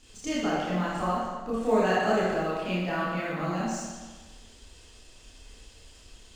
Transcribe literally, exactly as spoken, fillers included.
Did like him, I thought, before that other fellow came down here among us.